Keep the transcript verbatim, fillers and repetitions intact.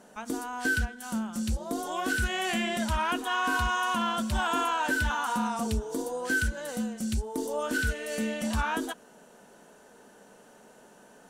anakanya ose anakanya ose ose ana